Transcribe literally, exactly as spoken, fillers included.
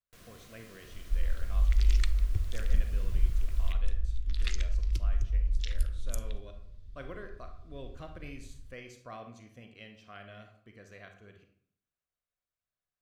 forced labor issues there, and also the, their inability to audit the uh, supply chains there. So, like, what are uh, will companies face problems you think in China because they have to adhere